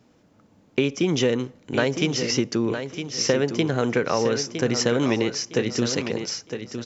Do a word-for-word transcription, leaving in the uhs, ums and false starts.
eighteen January nineteen sixty-two, seventeen hundred hours, thirty-seven minutes, thirty-two seconds.